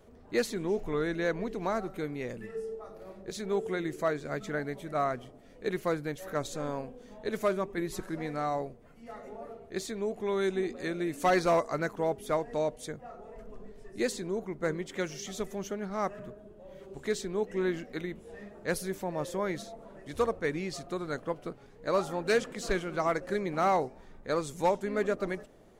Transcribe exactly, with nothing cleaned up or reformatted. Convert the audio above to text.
E esse núcleo, ele é muito mais do que o M L. Esse núcleo, ele faz a retirar a identidade, ele faz identificação, ele faz uma perícia criminal. Esse núcleo, ele, ele faz a, a necrópsia, a autópsia. E esse núcleo permite que a justiça funcione rápido. Porque esse núcleo, ele, ele, essas informações de toda a perícia, toda a necrópsia, elas vão, desde que seja da área criminal, elas voltam imediatamente